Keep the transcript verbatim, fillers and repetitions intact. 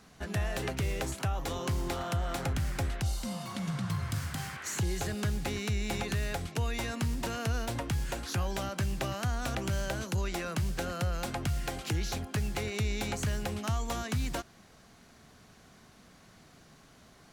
Nergiz tavalla Сезімім билеп бойымды Жауладың барлық ойымды Кешіктің дейсің алайда